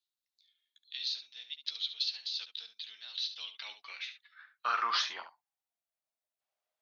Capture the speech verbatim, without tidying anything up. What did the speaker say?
És endèmic dels vessants septentrionals del Caucas, a Rússia.